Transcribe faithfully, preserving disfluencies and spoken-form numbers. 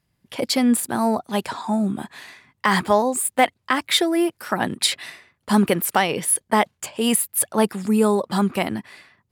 Kitchens smell like home. Apples that actually crunch. Pumpkin spice that tastes like real pumpkin.